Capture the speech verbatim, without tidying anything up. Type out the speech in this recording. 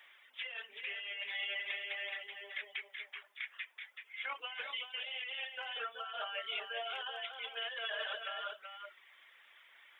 Şu